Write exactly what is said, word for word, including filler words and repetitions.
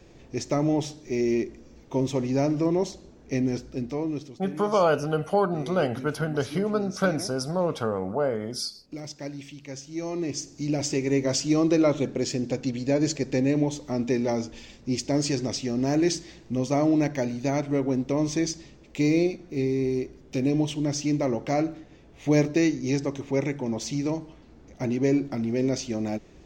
Estamos eh, consolidándonos en, en todos nuestros temas. It provides an important link between the human prince's motor ways, las calificaciones y la segregación de las representatividades que tenemos ante las instancias nacionales, nos da una calidad luego entonces que eh, tenemos una hacienda local fuerte y es lo que fue reconocido a nivel, a nivel nacional.